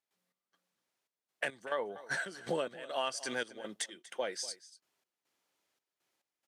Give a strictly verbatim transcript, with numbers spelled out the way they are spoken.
And Roe has won, and Austin has won two, twice.